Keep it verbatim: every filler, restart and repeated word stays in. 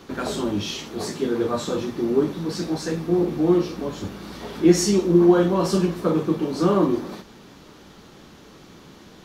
aplicações que você queira levar só G T oito, você consegue bons sons. Esse, o, a emulação de amplificador que eu estou usando,